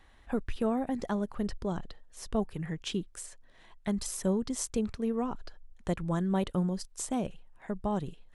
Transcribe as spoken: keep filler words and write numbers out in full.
Her pure and eloquent blood spoke in her cheeks, and so distinctly wrought that one might almost say her body